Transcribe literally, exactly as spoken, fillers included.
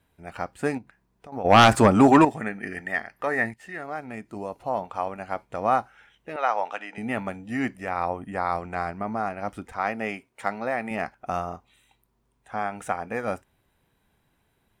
นะครับซึ่งต้องบอกว่าส่วนลูกๆคนอื่นๆเนี่ยก็ยังเชื่อมั่นในตัวพ่อของเขานะครับแต่ว่าเรื่องราวของคดีนี้เนี่ยมันยืดยาวยาวนานมากๆนะครับสุดท้ายในครั้งแรกเนี่ยทางศาลได้